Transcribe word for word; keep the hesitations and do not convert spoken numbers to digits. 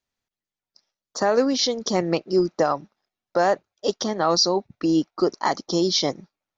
Television can make you dumb, but it can also be good education.